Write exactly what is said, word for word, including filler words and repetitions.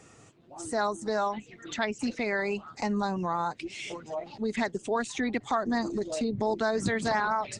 Salesville, Tracy Ferry, and Lone Rock. We've had the forestry department with two bulldozers out.